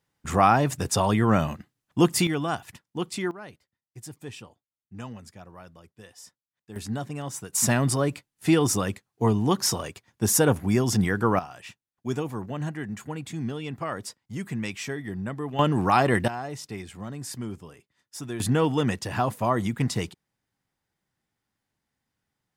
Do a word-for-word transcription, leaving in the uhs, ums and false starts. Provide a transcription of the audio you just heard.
Drive that's all your own. Look to your left. Look to your right. It's official. No one's got a ride like this. There's nothing else that sounds like, feels like, or looks like the set of wheels in your garage. With over one hundred twenty-two million parts, you can make sure your number one ride or die stays running smoothly. So there's no limit to how far you can take it.